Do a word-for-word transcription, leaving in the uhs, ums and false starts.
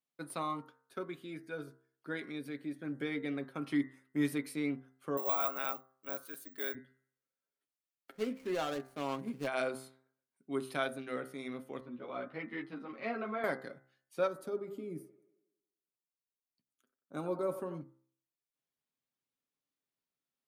Good song. Toby Keith does great music. He's been big in the country music scene for a while now. And that's just a good patriotic song he has, which ties into our theme of fourth of July, patriotism, and America. So that was Toby Keith. And we'll go from